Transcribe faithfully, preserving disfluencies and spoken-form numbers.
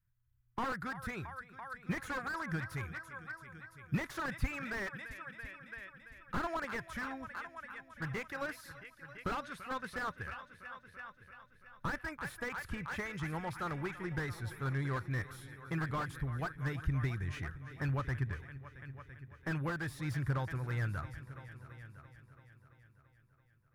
are a good team. Knicks are a really good team. Knicks are a team that, I don't want to get too ridiculous, but I'll just throw this out there. I think the stakes keep changing almost on a weekly basis for the New York Knicks in regards to what they can be this year and what they could do and where this season could ultimately end up.